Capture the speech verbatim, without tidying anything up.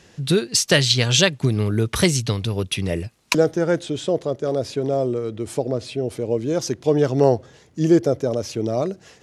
de stagiaires. Jacques Gounon, le président d'Eurotunnel. L'intérêt de ce centre international de formation ferroviaire, c'est que premièrement, il est international